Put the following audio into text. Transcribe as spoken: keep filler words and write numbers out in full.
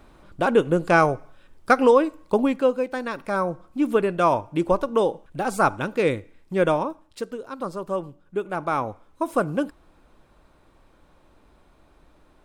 đã được nâng cao. Các lỗi có nguy cơ gây tai nạn cao như vượt đèn đỏ, đi quá tốc độ đã giảm đáng kể. Nhờ đó, trật tự an toàn giao thông được đảm bảo, góp phần nâng